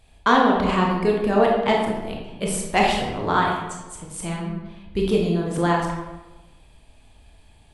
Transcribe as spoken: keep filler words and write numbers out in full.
I want to have a good go at everything, especially the lions, said Sam, beginning on his last